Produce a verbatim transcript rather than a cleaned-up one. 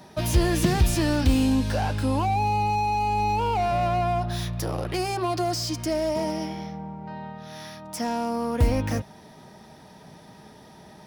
ずつ輪郭を取り戻して倒れかけ